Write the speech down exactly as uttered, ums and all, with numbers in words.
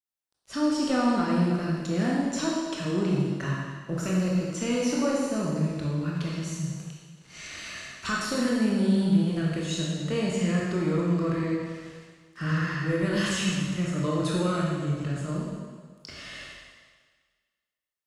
성시경 아이유가 함께한 첫 겨울이니까. 옥상의 빛에 수고했어 오늘도 함께하셨습니다. 박소연 님이 미니 남겨주셨는데 제가 또 요런 거를 아 외면하지 못해서 너무 좋아하는 얘기라서